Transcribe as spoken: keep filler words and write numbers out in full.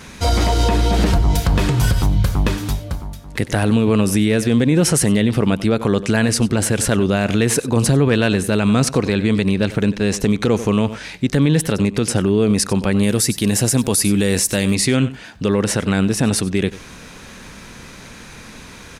¿Qué tal? Muy buenos días. Bienvenidos a Señal Informativa Colotlán. Es un placer saludarles. Gonzalo Vela les da la más cordial bienvenida al frente de este micrófono y también les transmito el saludo de mis compañeros y quienes hacen posible esta emisión. Dolores Hernández en la subdirección.